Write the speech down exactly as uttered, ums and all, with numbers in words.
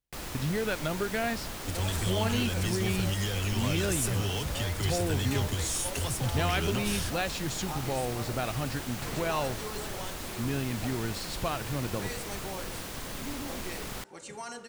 Did you hear that number, guys? twenty-three million total viewers. Now, I believe last year's Super Bowl was about one hundred twelve million viewers. Spot if you want to double. What you want to do?